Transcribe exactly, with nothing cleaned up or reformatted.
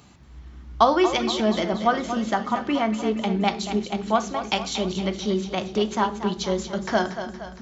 Always ensure that the policies are comprehensive and matched with enforcement action in the case that data breaches occur.